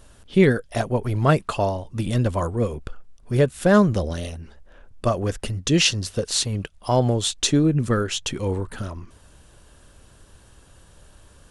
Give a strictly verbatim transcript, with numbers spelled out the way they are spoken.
Here, at what we might call the end of our rope, we had found the land, but with conditions that seemed almost too adverse to overcome.